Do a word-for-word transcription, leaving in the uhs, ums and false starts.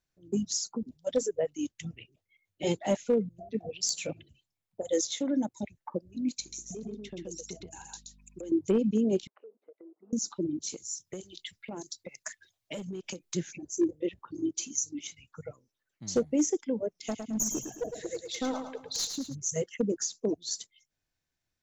leave school? What is it that they're doing? And I feel very, very strongly that as children are part of communities, they need to understand that when they're being educated in these communities, they need to plant back and make a difference in the very communities in which they grow. Mm. So basically what happens here, the child or students are actually exposed